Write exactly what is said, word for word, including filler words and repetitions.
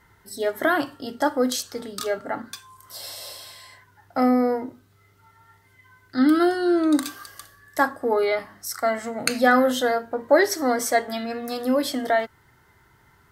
евро. Итого четыре евро. Ну, такое скажу. Я уже попользовалась одним, и мне не очень нравится.